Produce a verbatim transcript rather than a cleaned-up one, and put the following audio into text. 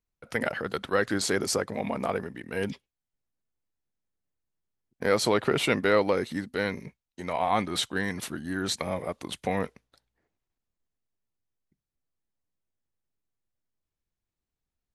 I think I heard the director say the second one might not even be made. Yeah, so like Christian Bale, like he's been, you know, on the screen for years now at this point.